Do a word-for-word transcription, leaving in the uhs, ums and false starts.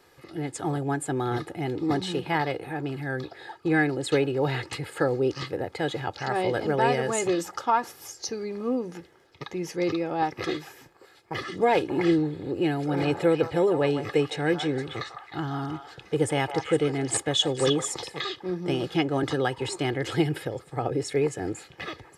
And it's only once a month, and once she had it, I mean, her urine was radioactive for a week. That tells you how powerful right. it really is. And by the way, there's costs to remove these radioactive. Right. You you know, when they throw the pill away, they charge you uh, because they have to put it in a special waste mm-hmm. thing. It can't go into like your standard landfill for obvious reasons.